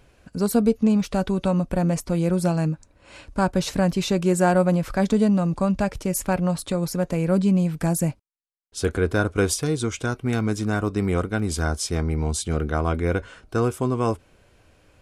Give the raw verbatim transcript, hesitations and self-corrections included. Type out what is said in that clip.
s osobitným štatútom pre mesto Jeruzalem. Pápež František je zároveň v každodennom kontakte s farnosťou Svätej rodiny v Gaze. Sekretár pre vzťahy so štátmi a medzinárodnými organizáciami Monsignor Gallagher telefonoval